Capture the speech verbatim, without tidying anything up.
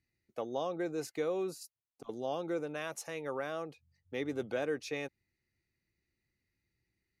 The longer this goes, the longer the gnats hang around, maybe the better chance